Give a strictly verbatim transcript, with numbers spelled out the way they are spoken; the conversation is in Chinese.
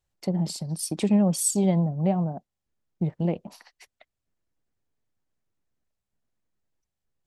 真的很神奇，就是那种吸人能量的人类。